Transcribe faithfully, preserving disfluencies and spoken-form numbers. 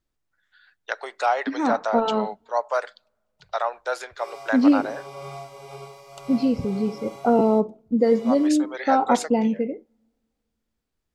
या कोई गाइड मिल हाँ, जाता आ, जो प्रॉपर अराउंड दस दिन का हम लोग प्लान बना रहे हैं। जी सर, जी सर, दस दिन का आप प्लान करें।